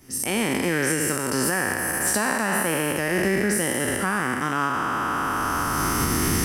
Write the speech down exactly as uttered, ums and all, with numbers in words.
And increases of dessert. Start by saving thirty-three percent of the prime on all.